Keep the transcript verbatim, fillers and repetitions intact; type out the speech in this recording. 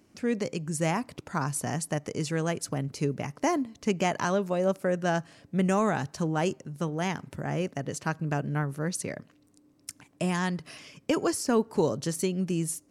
through the exact process that the Israelites went to back then to get olive oil for the menorah, to light the lamp, right? That it's talking about in our verse here. And it was so cool just seeing these